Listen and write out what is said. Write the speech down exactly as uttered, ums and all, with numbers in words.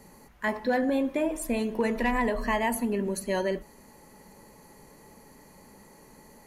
Actualmente se encuentran alojadas en el Museo del